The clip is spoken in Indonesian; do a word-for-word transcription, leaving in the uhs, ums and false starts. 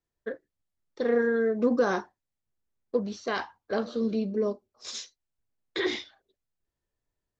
terduga. Kok bisa langsung diblok?